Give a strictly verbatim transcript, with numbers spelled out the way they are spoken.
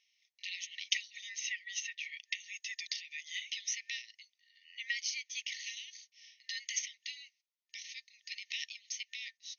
Dans la journée, Caroline, c'est Ruiz a dû arrêter de travailler. Et on sait pas, une maladie génétique rare donne des symptômes parfois qu'on ne connaît pas et on ne sait pas